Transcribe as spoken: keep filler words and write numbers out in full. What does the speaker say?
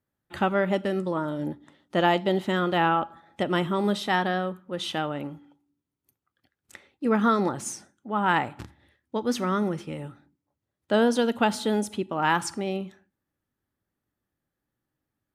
cover had been blown, that I'd been found out, that my homeless shadow was showing. You were homeless. Why? What was wrong with you? Those are the questions people ask me.